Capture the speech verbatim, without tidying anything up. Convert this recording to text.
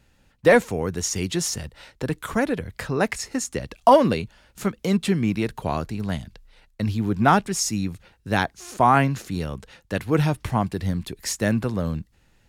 Therefore, the sages said that a creditor collects his debt only from intermediate quality land, and he would not receive that fine field that would have prompted him to extend the loan